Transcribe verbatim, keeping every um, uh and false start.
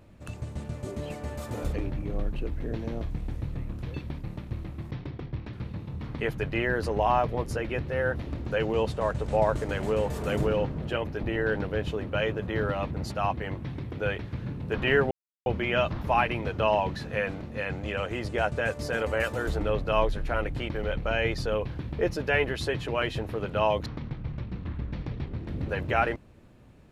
About eighty yards up here now. If the deer is alive once they get there, they will start to bark, and they will they will jump the deer and eventually bay the deer up and stop him. The the deer will be up fighting the dogs, and and you know he's got that set of antlers, and those dogs are trying to keep him at bay. So it's a dangerous situation for the dogs. They've got him.